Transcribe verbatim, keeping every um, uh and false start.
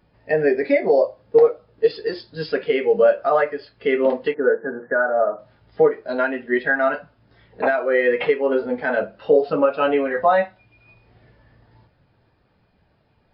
And the, the cable, it's, it's just a cable, but I like this cable in particular because it's got a, forty, a ninety degree turn on it. And that way the cable doesn't kind of pull so much on you when you're flying.